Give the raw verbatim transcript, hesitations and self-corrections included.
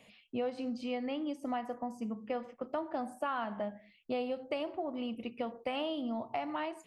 E hoje em dia nem isso mais eu consigo, porque eu fico tão cansada, e aí o tempo livre que eu tenho é mais